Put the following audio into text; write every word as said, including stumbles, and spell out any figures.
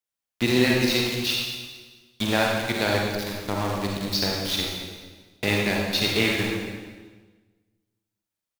Birileri diyecek hiç. İlahi bir gayretin tamam bilimsel bir şey. Evren, şey evrim.